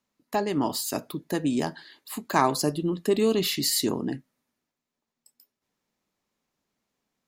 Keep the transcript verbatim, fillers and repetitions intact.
Tale mossa, tuttavia, fu causa di un'ulteriore scissione.